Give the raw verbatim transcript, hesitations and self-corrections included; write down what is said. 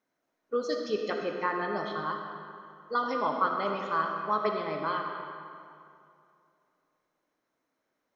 รู้สึกผิดกับเหตุการณ์นั้นเหรอคะเล่าให้หมอฟังได้ไหมคะว่าเป็นยังไงบ้าง